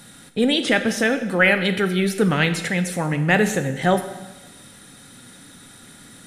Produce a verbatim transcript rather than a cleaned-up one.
In each episode, Graham interviews the minds transforming medicine and health